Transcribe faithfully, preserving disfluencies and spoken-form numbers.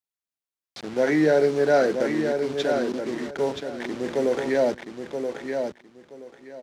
Sendagilearenera eta lidikuntza, ginekologia, ginekologia, ginekologia.